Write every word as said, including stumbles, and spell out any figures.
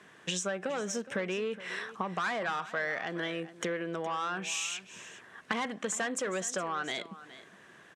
Just like, oh, this is pretty. I'll buy it off her. And then I threw it in the wash. I had the sensor was still on it.